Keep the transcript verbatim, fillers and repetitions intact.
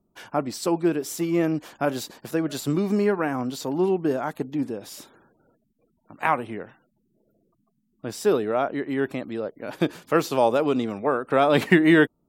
I'd be so good at seeing. I just, if they would just move me around just a little bit, I could do this. I'm out of here. It's silly, right? Your ear can't be like, uh, first of all, that wouldn't even work, right? Like your ear